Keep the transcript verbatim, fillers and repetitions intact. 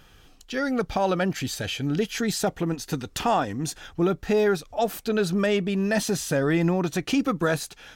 During the parliamentary session, literary supplements to the Times will appear as often as may be necessary in order to keep abreast